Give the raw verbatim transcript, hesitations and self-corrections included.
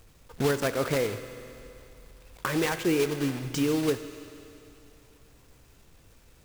where it's like, okay, I'm actually able to deal with